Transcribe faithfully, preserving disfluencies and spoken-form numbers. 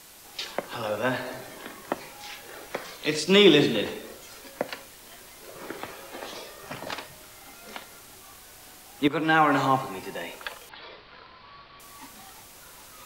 Hello there. It's Neil, isn't it? You've got an hour and a half with me today.